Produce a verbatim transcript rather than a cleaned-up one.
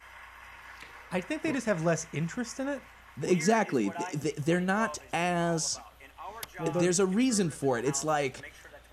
I think they just have less interest in it. Exactly. They're not as... There's a reason for it. It's like...